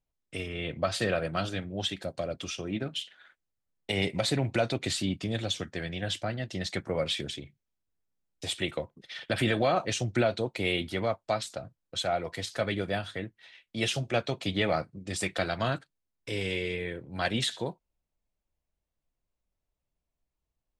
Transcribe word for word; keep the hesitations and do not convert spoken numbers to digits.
eh, va a ser, además de música para tus oídos, eh, va a ser un plato que si tienes la suerte de venir a España tienes que probar sí o sí. Te explico. La fideuá es un plato que lleva pasta, o sea, lo que es cabello de ángel, y es un plato que lleva desde calamar, eh, marisco.